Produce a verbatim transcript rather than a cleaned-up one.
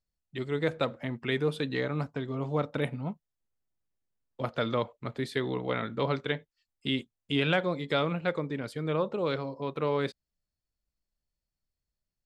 Yo creo que hasta en Play dos se llegaron hasta el God of War tres, ¿no? O hasta el dos, no estoy seguro. Bueno, el dos o el tres. Y, y, es la, con- y cada uno es la continuación del otro, o es o- otro es...